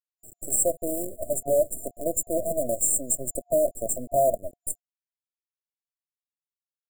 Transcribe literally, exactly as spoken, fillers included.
Giuseppe has watched the political analysts since his departure from Parliament.